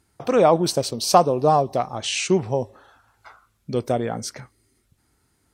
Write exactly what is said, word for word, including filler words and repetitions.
prvého augusta som sadol do auta a šup ho do Talianska.